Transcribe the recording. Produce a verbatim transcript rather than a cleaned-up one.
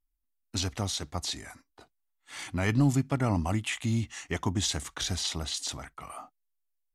Zeptal se pacient. Najednou vypadal maličký, jako by se v křesle zcvrkl.